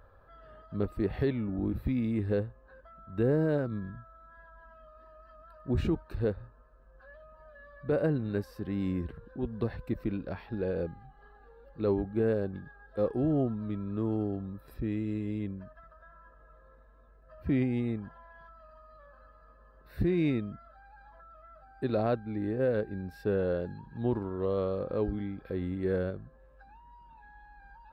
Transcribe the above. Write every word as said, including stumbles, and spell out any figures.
ما في حلو فيها دام وشكها بقالنا سرير والضحك في الأحلام. لو جاني أقوم من النوم فين فين فين العدل يا إنسان؟ مرة أو الأيام.